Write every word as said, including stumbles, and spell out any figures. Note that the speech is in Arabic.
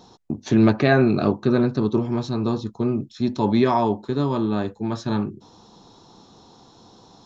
في المكان او كده اللي انت بتروح مثلا دوت يكون فيه طبيعة وكده، ولا يكون مثلا؟